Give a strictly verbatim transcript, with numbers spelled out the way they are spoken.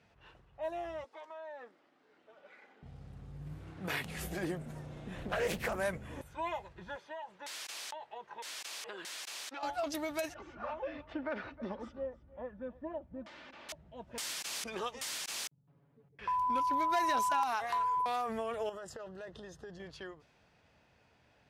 Allez, quand même. Bah, tu flippes. Allez, quand même. Soir, je cherche des entre... Non, non, tu peux pas dire ça. Tu peux pas dire ça. Je cherche des entre... Non. Non, tu peux pas dire ça. Oh mon... On va se faire blacklist de YouTube.